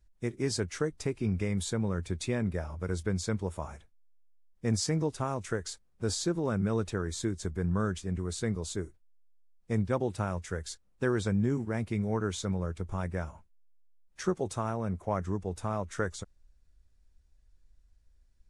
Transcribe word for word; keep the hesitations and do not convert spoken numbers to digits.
It is a trick-taking game similar to Tiangao but has been simplified. In single-tile tricks, the civil and military suits have been merged into a single suit. In double-tile tricks, there is a new ranking order similar to Pai Gao. Triple-tile and quadruple-tile tricks